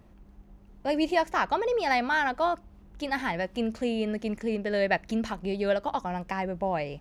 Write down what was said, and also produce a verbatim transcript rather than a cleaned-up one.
วิธีรักษาก็ไม่ได้มีอะไรมากแล้วก็กินอาหารแบบกินคลีนกินคลีนไปเลยแบบกินผักเยอะๆแล้วก็ออกกำลังกายบ่อย